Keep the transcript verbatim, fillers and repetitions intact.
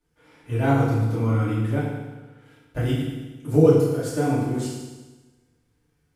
Én rákattintottam arra a linkre, pedig volt, ezt elmondtam is,